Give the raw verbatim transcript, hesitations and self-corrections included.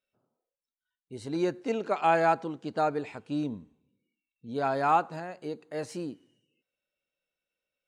اس لیے تلک آیات الکتاب الحکیم، یہ آیات ہیں ایک ایسی